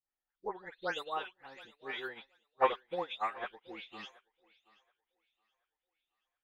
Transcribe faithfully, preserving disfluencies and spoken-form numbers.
Well, we're going to spend a lot of time considering how to point our application